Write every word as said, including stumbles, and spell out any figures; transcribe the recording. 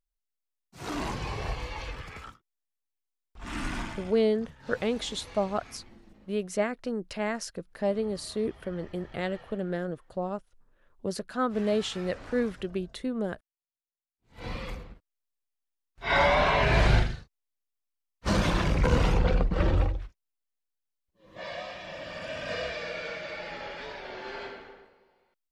The wind, her anxious thoughts, the exacting task of cutting a suit from an inadequate amount of cloth was a combination that proved to be too much.